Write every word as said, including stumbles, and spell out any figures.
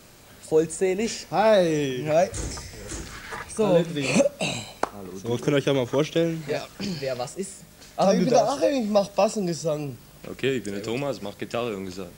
Vollzählig. Hi. Hi. So. Hallo, so, könnt ihr euch ja mal vorstellen. Ja, wer was ist. Ach, ich bin der Achim, ich mach Bass und Gesang. Okay, ich bin der Thomas, mach Gitarre und Gesang.